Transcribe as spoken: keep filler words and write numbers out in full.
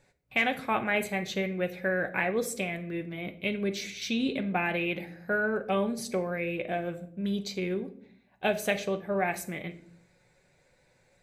Hannah caught my attention with her I Will Stand movement, in which she embodied her own story of Me Too, of sexual harassment.